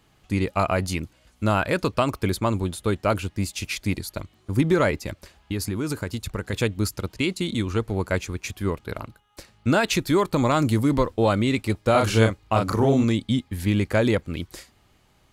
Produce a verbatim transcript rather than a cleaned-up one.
четыре а один. На этот танк талисман будет стоить также тысяча четыреста. Выбирайте, если вы захотите прокачать быстро третий и уже повыкачивать четвертый ранг. На четвертом ранге выбор у Америки также огромный и великолепный.